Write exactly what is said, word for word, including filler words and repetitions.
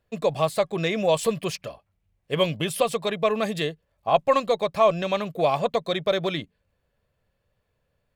ଙ୍କ ଭାଷାକୁ ନେଇ ମୁଁ ଅସନ୍ତୁଷ୍ଟ, ଏବଂ ବିଶ୍ୱାସ କରିପାରୁ ନାହିଁ ଯେ ଆପଣଙ୍କ କଥା ଅନ୍ୟମାନଙ୍କୁ ଆହତ କରିପାରେ ବୋଲି।